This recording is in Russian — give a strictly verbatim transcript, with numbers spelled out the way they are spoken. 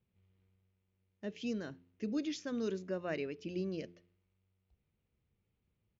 Афина, ты будешь со мной разговаривать или нет?